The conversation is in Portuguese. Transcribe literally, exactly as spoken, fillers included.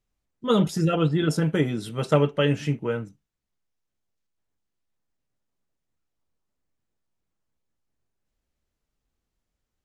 Mas não precisavas de ir a cem países, bastava-te para ir uns cinquenta.